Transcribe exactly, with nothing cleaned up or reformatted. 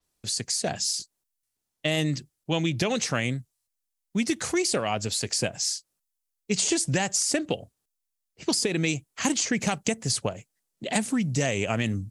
of success. And when we don't train, we decrease our odds of success. It's just that simple. People say to me, how did StreetCop get this way? Every day I'm in